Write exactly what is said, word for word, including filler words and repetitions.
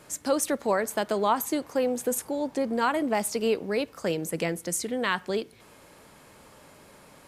Post reports that the lawsuit claims the school did not investigate rape claims against a student athlete